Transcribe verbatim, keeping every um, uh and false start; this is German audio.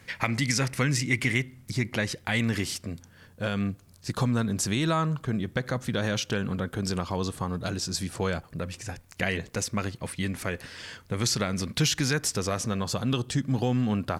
Haben die gesagt, wollen Sie Ihr Gerät hier gleich einrichten? Ähm, Sie kommen dann ins W L A N, können Ihr Backup wiederherstellen und dann können Sie nach Hause fahren und alles ist wie vorher. Und da habe ich gesagt, geil, das mache ich auf jeden Fall. Und da wirst du da an so einen Tisch gesetzt, da saßen dann noch so andere Typen rum und da